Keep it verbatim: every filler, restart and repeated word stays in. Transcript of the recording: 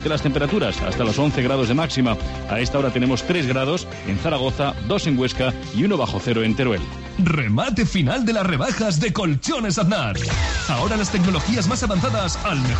De las temperaturas hasta los once grados de máxima. A esta hora tenemos tres grados en Zaragoza, dos en Huesca y uno bajo cero en Teruel. Remate final de las rebajas de Colchones Aznar. Ahora las tecnologías más avanzadas al mejor